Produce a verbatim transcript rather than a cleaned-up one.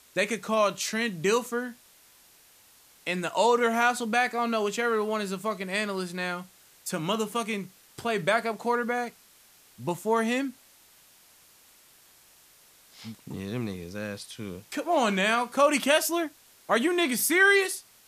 they could call Trent Dilfer and the older Hasselbeck, I don't know, whichever one is a fucking analyst now, to motherfucking play backup quarterback before him. Yeah, them niggas ass too. Come on now, Cody Kessler? Are you niggas serious?